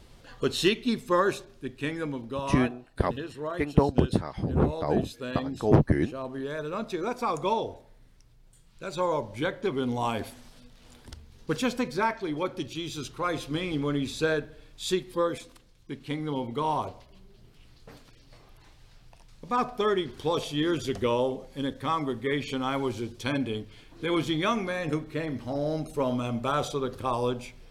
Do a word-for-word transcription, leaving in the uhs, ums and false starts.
專及經都抹茶紅豆蛋糕卷。That's our goal. That's our objective in life. But just exactly what did Jesus Christ mean when he said, seek first the kingdom of God? About thirty plus years ago, in a congregation I was attending, there was a young man who came home from Ambassador College